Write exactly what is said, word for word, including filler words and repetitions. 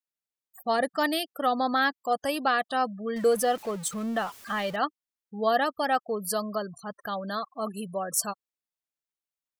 फर्कने क्रममा कतैबाट बुलडोजरको झुन्ड आएर वरपरको जङ्गल भत्काउन अघि बढ्छ।